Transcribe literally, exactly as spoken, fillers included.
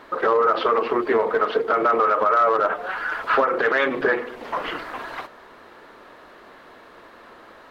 que ahora son los últimos que nos están dando la palabra fuertemente.